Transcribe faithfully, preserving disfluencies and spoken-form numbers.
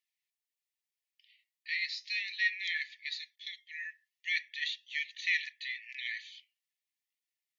A Stanley knife is a popular British utility knife.